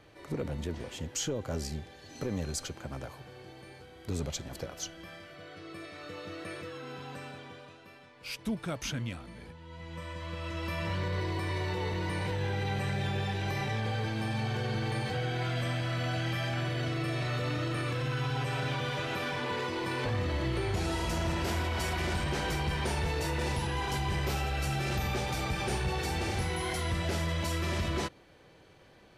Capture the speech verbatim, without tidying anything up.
które będzie właśnie przy okazji premiery Skrzypka na dachu. Do zobaczenia w teatrze. Sztuka przemiany.